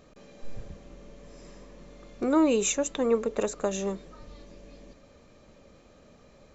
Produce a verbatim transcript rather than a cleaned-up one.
ну и еще что нибудь расскажи